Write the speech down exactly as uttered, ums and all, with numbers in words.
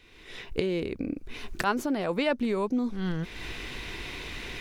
Øh, grænserne er jo ved at blive åbnet. Mm.